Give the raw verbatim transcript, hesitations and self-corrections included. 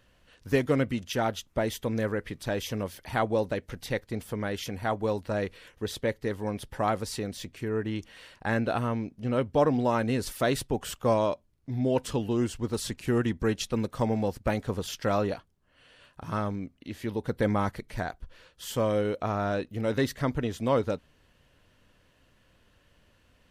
they're going to be judged based on their reputation of how well they protect information, how well they respect everyone's privacy and security. And, um, you know, bottom line is Facebook's got more to lose with a security breach than the Commonwealth Bank of Australia, um, if you look at their market cap. So, uh, you know, these companies know that